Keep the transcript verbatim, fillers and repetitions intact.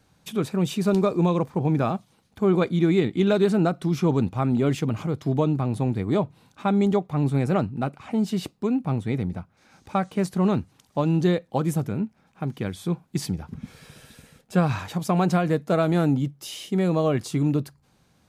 주도 새로운 시선과 음악으로 풀어봅니다. 토요일과 일요일 일라디오에서는 낮 두 시 오 분, 밤 열 시 오 분 하루에 두 번 방송되고요. 한민족 방송에서는 낮 한 시 십 분 방송이 됩니다. 팟캐스트로는 언제 어디서든 함께할 수 있습니다. 자, 협상만 잘 됐다라면 이 팀의 음악을 지금도 듣고